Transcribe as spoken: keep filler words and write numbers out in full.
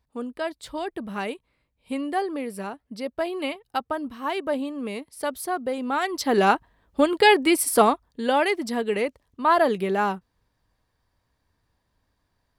हुनकर छोट भाई हिन्दल मिर्जा, जे पहिने अपन भाय बहिनमे सबसँ बेइमान छलाह, हुनकर दिससँ लड़ैत झगड़ैत मारल गेलाह।